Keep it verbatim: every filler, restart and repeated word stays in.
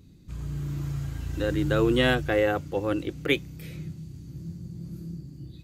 Dari daunnya kayak pohon iprik.